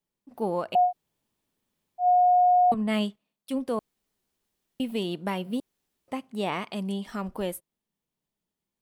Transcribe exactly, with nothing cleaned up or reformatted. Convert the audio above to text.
của hôm nay chúng tôi quý vị bài viết tác giả Annie Holmquist.